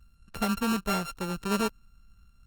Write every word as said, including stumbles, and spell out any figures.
Kent in Nebraska was little